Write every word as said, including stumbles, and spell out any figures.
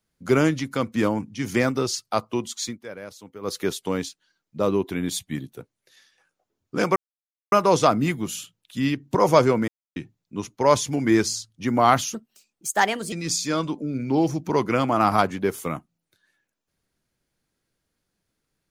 grande campeão de vendas a todos que se interessam pelas questões da doutrina espírita. Lembrando aos amigos que provavelmente no próximo mês de março estaremos iniciando um novo programa na Rádio Idefran.